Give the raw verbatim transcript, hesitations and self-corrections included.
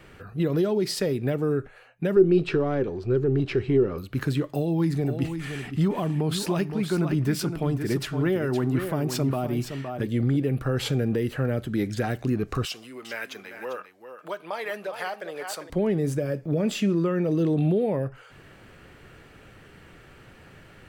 You know, they always say never never meet your idols, never meet your heroes, because you're always going to be, be, you are most you likely going to be disappointed. disappointed. It's rare it's when you rare find when somebody, you find somebody that you meet in person and they turn out to be exactly the person you imagined they were. What might end up happening at some point is that once you learn a little more,